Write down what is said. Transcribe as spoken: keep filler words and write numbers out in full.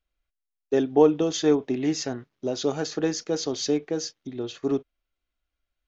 Del boldo se utilizan las hojas frescas o secas y los frutos.